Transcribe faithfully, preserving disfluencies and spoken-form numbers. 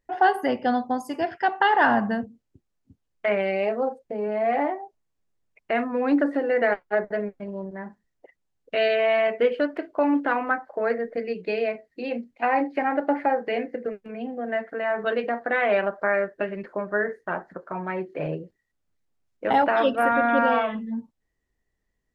fazer, que eu não consigo é ficar parada. É, você é, é muito acelerada, menina. É, deixa eu te contar uma coisa, eu te liguei aqui. Ah, não tinha nada para fazer nesse domingo, né? Falei, ah, vou ligar para ela para a gente conversar, trocar uma ideia. Eu É o que que você tá tava, querendo?